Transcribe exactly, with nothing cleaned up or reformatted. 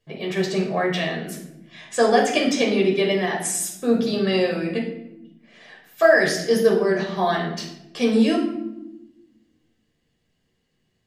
Interesting origins. So let's continue to get in that spooky mood. First is the word haunt. Can you